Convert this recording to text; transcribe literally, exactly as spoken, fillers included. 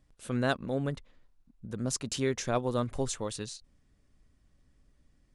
From that moment, the musketeer travelled on post horses.